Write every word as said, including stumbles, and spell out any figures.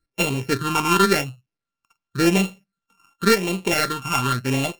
ตกลงเสร็จให้มันรู้หรือยังรู้ไหมเรื่องนั้นกลายเป็นข่าวใหญ่ไปแล้ว